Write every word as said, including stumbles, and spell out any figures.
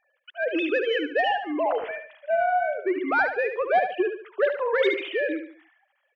In that moment, the Immaculate Collection Preparation